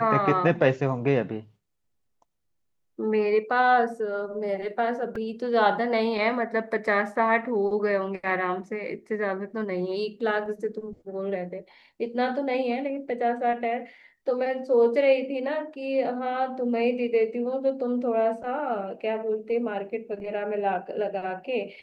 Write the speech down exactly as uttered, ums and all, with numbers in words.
तो कितने हाँ। पैसे होंगे अभी? मेरे पास मेरे पास अभी तो ज्यादा नहीं है, मतलब पचास साठ हो गए होंगे आराम से, इतने ज्यादा तो नहीं है। एक लाख जैसे तुम बोल रहे थे, इतना तो नहीं है, लेकिन पचास साठ है। तो मैं सोच रही थी ना कि हाँ तुम्हें ही दे देती हूँ, तो तुम थोड़ा सा क्या बोलते, मार्केट वगैरह में ला लगा के